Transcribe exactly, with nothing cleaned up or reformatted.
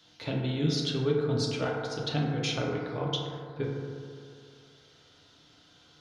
can be used to reconstruct the temperature record